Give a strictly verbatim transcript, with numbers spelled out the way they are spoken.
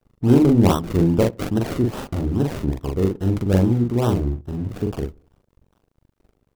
Newman Watson inducts Matthew and Miss Nickleby into their new dwelling in the city.